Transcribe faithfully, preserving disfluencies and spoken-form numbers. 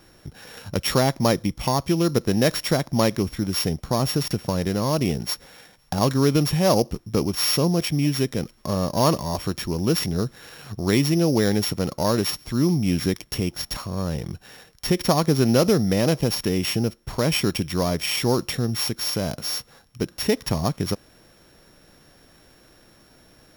A track might be popular, but the next track might go through the same process to find an audience. Algorithms help, but with so much music on, uh, on offer to a listener, raising awareness of an artist through music takes time. TikTok is another manifestation of pressure to drive short-term success. But TikTok is a